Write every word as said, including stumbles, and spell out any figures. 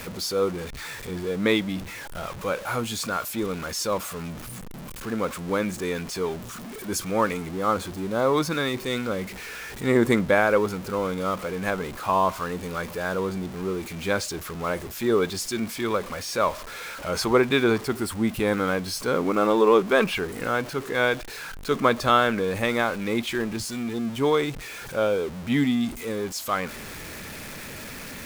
episode, uh, maybe, uh, but I was just not feeling myself from pretty much Wednesday until this morning, to be honest with you. Now, it wasn't anything like, you know, anything bad. I wasn't throwing up. I didn't have any cough or anything like that. I wasn't even really congested from what I could feel. It just didn't feel like myself. Uh, so what I did is I took this weekend and I just uh, went on a little adventure. You know, I took uh, took my time to hang out in nature and just enjoy uh, beauty in its finest.